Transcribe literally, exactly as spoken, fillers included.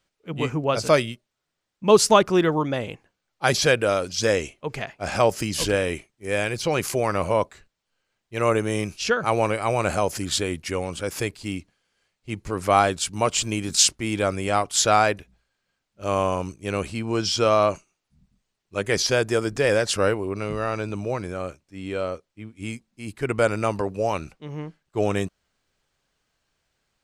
You, Who was I it? Thought you, Most likely to remain. I said uh, Zay. Okay. A healthy Zay. Okay. Yeah, and it's only four and a hook. You know what I mean? Sure. I want a, I want a healthy Zay Jones. I think he he provides much needed speed on the outside. Um, you know, he was uh, like I said the other day. That's right. When we were on in the morning, uh, the uh, he he he could have been a number one mm-hmm. going in.